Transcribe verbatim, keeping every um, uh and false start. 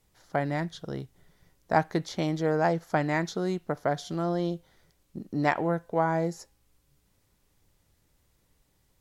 financially. That could change your life financially, professionally, network-wise.